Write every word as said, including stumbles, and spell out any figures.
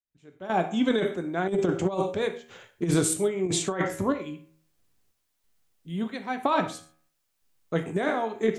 at bat, even if the ninth or twelfth pitch is a swinging strike three, you get high fives. Like now, it's